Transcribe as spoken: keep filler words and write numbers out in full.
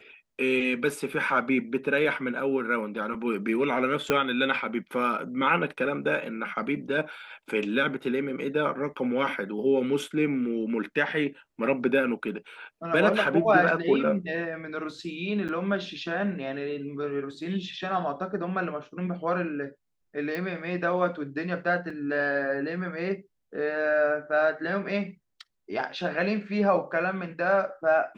إيه، بس في حبيب بتريح من اول راوند، يعني بي- بيقول على نفسه يعني اللي انا حبيب. فمعنى الكلام ده ان حبيب ده في لعبه الام ام اي ده رقم واحد، وهو مسلم وملتحي مربي دقنه كده. انا بلد بقول لك حبيب هو دي بقى هتلاقيه كلها. من من الروسيين اللي هم الشيشان، يعني الروسيين الشيشان على ما اعتقد هم اللي مشهورين بحوار الام ام اي دوت والدنيا بتاعت الام ام اي. فتلاقيهم ايه، يعني شغالين فيها والكلام من ده.